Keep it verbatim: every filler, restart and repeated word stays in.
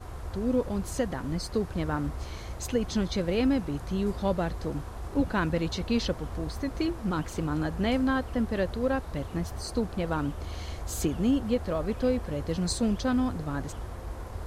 temperaturu od sedamnaest stupnjeva. Slično će vrijeme biti i u Hobartu. U Kamberi će kiša popustiti, maksimalna dnevna temperatura petnaest stupnjeva. Sidney vjetrovito i pretežno sunčano dvadeset